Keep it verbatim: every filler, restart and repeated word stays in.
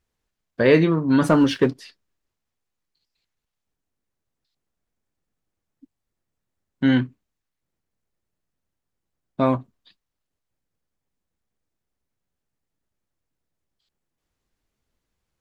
فهي دي مثلا مشكلتي. امم. اه.